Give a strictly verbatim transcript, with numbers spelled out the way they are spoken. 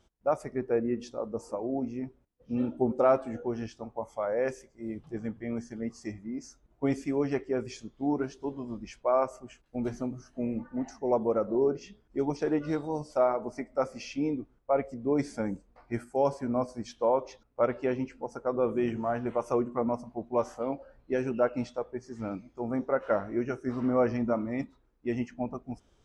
da Secretaria de Estado da Saúde, um contrato de cogestão com a FAES, que desempenha um excelente serviço. Conheci hoje aqui as estruturas, todos os espaços, conversamos com muitos colaboradores. Eu gostaria de reforçar, você que está assistindo, para que doe sangue, reforce os nossos estoques, para que a gente possa cada vez mais levar saúde para a nossa população e ajudar quem está precisando. Então vem para cá, eu já fiz o meu agendamento e a gente conta com